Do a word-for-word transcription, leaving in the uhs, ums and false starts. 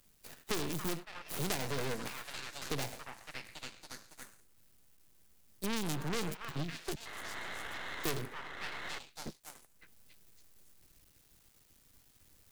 会有一些辅导作用，对吧？因为你不用提，对。